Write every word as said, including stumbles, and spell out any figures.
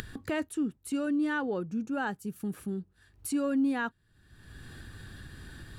Kẹ́tù tí ó ní àwọ̀ dúdú àti funfun tí ó ní apá